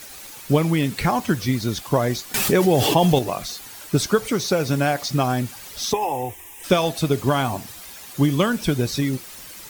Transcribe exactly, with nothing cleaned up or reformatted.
When we encounter Jesus Christ, it will humble us. The scripture says in Acts nine, Saul fell to the ground. We learn through this he